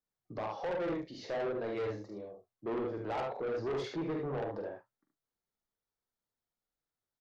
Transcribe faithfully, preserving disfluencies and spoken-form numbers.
Bachory pisiały na jezdnię, były wyblakłe, złośliwie mądre.